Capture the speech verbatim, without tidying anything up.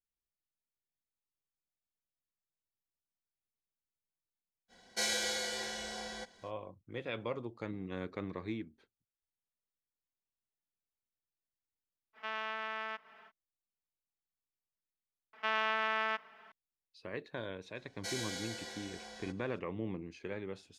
اه، متعب برضو كان كان رهيب. ساعتها ساعتها كان في مهاجمين كتير في البلد عموما، مش في الاهلي بس.